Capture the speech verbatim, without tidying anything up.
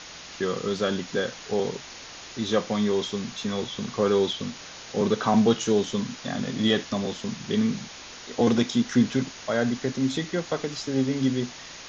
diyor. Özellikle o Japonya olsun, Çin olsun, Kore olsun, orada Kamboçya olsun, yani Vietnam olsun. Benim oradaki kültür bayağı dikkatimi çekiyor. Fakat işte dediğim gibi